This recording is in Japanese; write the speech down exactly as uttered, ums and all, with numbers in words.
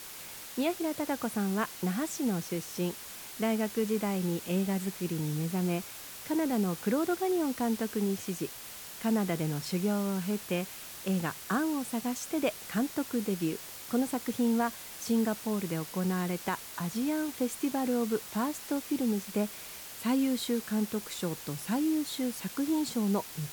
宮平貴子さんは那覇市の出身。大学時代に映画作りに目覚め、カナダのクロード・ガニオン監督に師事、カナダでの修行を経て映画「アンを探して」で監督デビュー。この作品はシンガポールで行われたアジアンフェスティバル・オブ・ファースト・フィルムズで最優秀監督賞と最優秀作品賞のみっ